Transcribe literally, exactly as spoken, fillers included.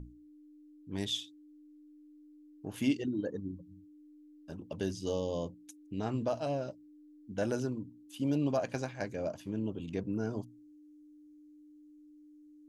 ماشي. وفي ال ال ال- بالظبط. نان بقى، ده لازم في منه بقى كذا حاجة بقى، في منه بالجبنة.